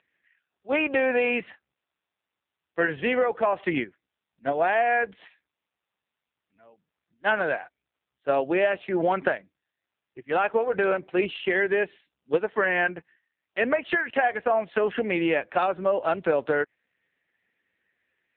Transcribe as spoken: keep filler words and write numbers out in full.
We do these for zero cost to you. No ads, no, none of that. So we ask you one thing. If you like what we're doing, please share this with a friend. And make sure to tag us on social media at Cosmo Unfiltered.